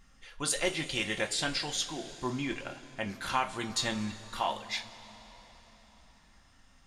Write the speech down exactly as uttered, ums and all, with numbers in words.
Was educated at Central School, Bermuda, and Codrington College.